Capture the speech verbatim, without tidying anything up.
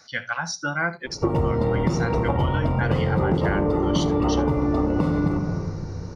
که قصد دارد استانداردهای سطح بالایی برای عملکرد داشته باشد.